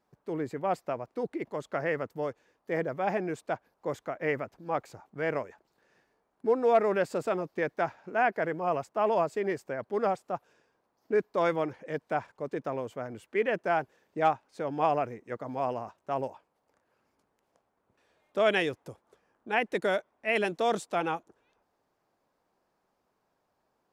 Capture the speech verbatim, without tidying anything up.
tulisi vastaava tuki, koska he eivät voi tehdä vähennystä, koska eivät maksa veroja. Mun nuoruudessa sanottiin, että lääkäri maalasi taloa sinistä ja punaista. Nyt toivon, että kotitalousvähennys pidetään ja se on maalari, joka maalaa taloa. Toinen juttu. Näittekö eilen torstaina